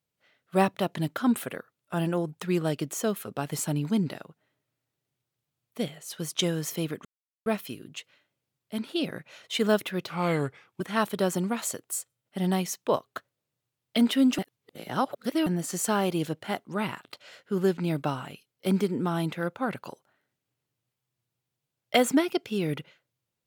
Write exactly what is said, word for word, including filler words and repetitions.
wrapped up in a comforter on an old three-legged sofa by the sunny window. This was Jo's favorite refuge, and here she loved to retire with half a dozen russets and a nice book, and to enjoy it in the society of a pet rat who lived nearby and didn't mind her a particle. As Meg appeared,